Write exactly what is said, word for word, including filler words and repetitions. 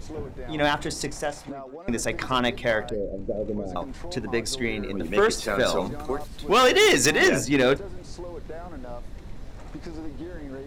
You know, after successfully bringing this iconic character of Gargamel to the big screen in the first film. So well, it is, it is, you know. Because of the gearing rate.